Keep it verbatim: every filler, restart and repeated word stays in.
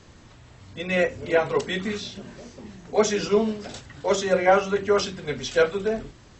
είναι οι άνθρωποι της, όσοι ζουν, όσοι εργάζονται και όσοι την επισκέπτονται.